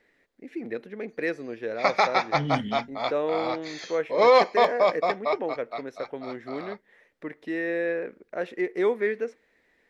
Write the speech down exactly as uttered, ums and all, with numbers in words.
Enfim, dentro de uma empresa no geral, sabe? Então, tipo, eu acho, acho que até, é até muito bom, cara, começar como um júnior, porque acho, eu, eu vejo dessa